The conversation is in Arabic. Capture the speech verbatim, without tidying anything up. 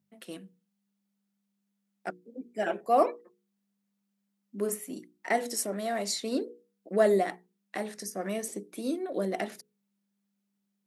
كام؟ أقول كأرقام. بصي ألف تسعمية وعشرين ولا ألف تسعمية وستين ولا ألف